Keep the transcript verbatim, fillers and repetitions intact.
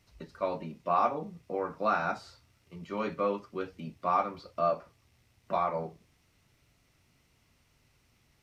It's called the bottle or glass. Enjoy both with the bottoms up bottle